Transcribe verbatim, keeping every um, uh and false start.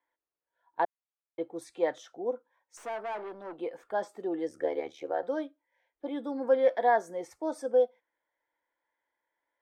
Отрезали куски от шкур, совали ноги в кастрюле с горячей водой, придумывали разные способы